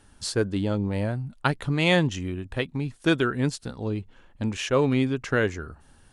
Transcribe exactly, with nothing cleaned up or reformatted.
said the young man, "I command you to take me thither instantly, and to show me the treasure."